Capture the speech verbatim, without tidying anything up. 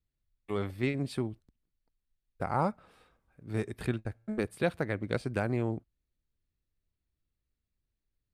הוא הבין שהוא טעה, והתחיל לתקן והצליח לתקן, בגלל שדני הוא